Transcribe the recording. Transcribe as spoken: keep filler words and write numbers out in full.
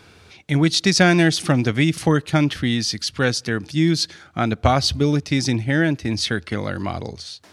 in which designers from the V four countries expressed their views on the possibilities inherent in circular models.